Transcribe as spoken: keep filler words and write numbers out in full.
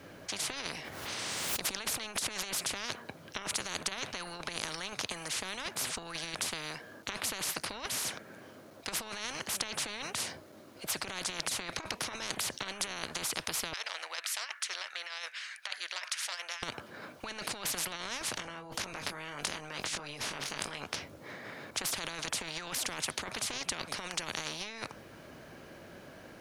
Is it fair? If you're listening to this chat after that date, there will be a link in the show notes for you to access the course. Before then, stay tuned. It's a good idea to pop a comment under this episode on the website to let me know that you'd like to find out when the course is live, and I will come back around and make sure you have that link. Just head over to your strata property dot com dot a u